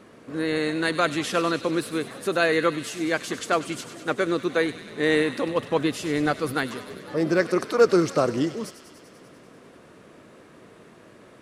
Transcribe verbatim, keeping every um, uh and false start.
Najbardziej szalone pomysły, co dalej robić, jak się kształcić. Na pewno tutaj tą odpowiedź na to znajdzie. Pani dyrektor, które to już targi?